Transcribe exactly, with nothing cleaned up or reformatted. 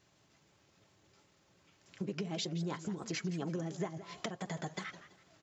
Убегаешь от меня, смотришь мне в глаза. Тра-та-та-та-та.